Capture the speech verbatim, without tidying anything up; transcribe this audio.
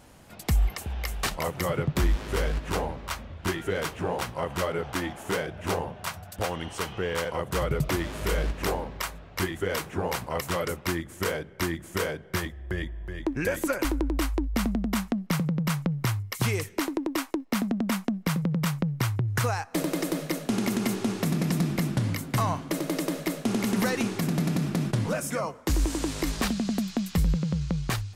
I've got a big fat drum, big fat drum. I've got a big fat drum, pounding so bad. I've got a big fat drum, big fat drum. I've got a big fat, big fat, big, big, big. Listen. Yeah. Clap. Uh. You ready? Let's go.